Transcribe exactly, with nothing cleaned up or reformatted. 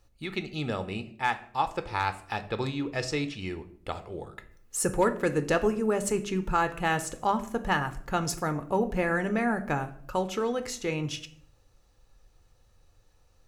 You can email me at offthepath at w s h u dot org. Support for the W S H U podcast Off the Path comes from Au Pair in America, Cultural Exchange.